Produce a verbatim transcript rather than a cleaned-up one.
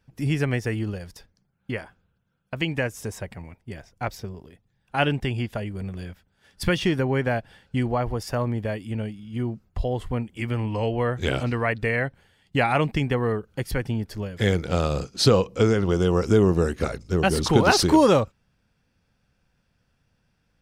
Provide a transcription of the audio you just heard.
He's amazed that you lived. Yeah. I think that's the second one. Yes, absolutely. I didn't think he thought you were going to live. Especially the way that your wife was telling me that, you know, your pulse went even lower yeah. under right there. Yeah, I don't think they were expecting you to live. And uh, so, anyway, they were they were very kind. They were That's good. cool. That's cool, though.